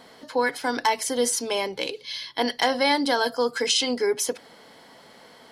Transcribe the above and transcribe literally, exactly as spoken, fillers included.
Support from Exodus Mandate, an evangelical Christian group supporting